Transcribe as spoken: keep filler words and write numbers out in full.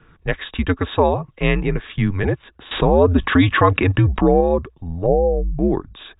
Next he took a saw, and in a few minutes sawed the tree trunk into broad, long boards.